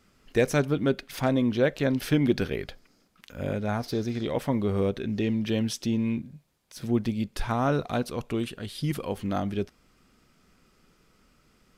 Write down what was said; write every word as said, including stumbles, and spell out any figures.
Derzeit wird mit Finding Jack ja ein Film gedreht. Äh, da hast du ja sicherlich auch von gehört, in dem James Dean sowohl digital als auch durch Archivaufnahmen wieder